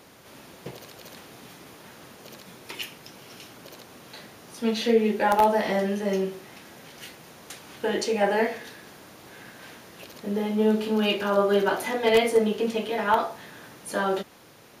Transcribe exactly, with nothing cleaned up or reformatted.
Just make sure you grab all the ends and put it together. And then you can wait probably about ten minutes and you can take it out. So